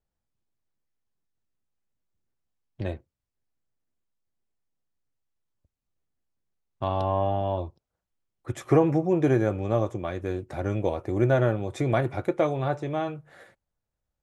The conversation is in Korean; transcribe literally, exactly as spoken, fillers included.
네. 아. 그쵸. 그런 부분들에 대한 문화가 좀 많이 다 다른 것 같아요. 우리나라는 뭐 지금 많이 바뀌었다고는 하지만